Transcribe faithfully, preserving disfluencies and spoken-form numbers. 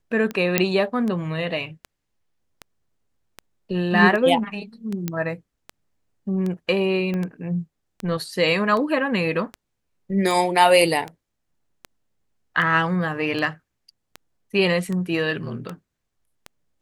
pero que brilla cuando muere. Ni Largo y idea. brilla cuando muere. Mm, eh, mm, no sé, un agujero negro. No, una vela. Ah, una vela. Tiene sentido del mundo.